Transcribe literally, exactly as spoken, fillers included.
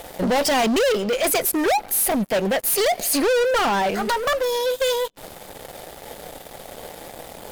What I mean is it's not something that slips your mind. Oh, Mommy!